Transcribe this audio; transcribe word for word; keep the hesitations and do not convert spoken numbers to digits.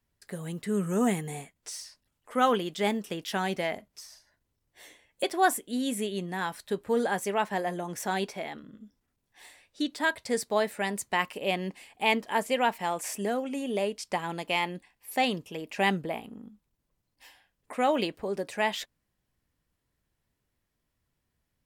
It's going to ruin it. Crowley gently chided. It was easy enough to pull Aziraphale alongside him. He tucked his boyfriends back in, and Aziraphale slowly laid down again, faintly trembling. Crowley pulled a trash